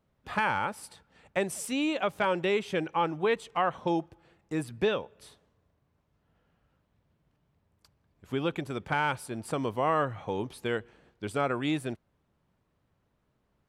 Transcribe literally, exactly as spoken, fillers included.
past and see a foundation on which our hope is built. If we look into the past and some of our hopes, there, there's not a reason